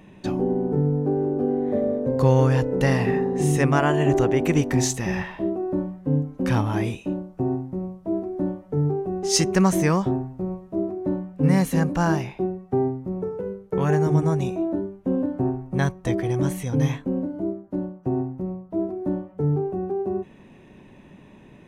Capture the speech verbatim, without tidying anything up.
こうやって迫られるとビクビクしてかわいい。知ってますよねえ先輩、俺のものになってくれますよね。